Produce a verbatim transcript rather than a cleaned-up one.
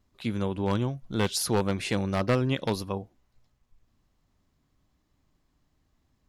Kiwnął dłonią, lecz słowem się nadal nie ozwał.